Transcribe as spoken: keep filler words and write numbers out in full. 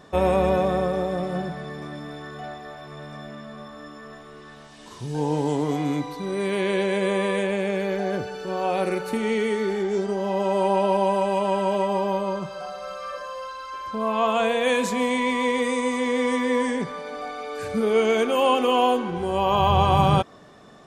Con te partirò, paesi che non ho mai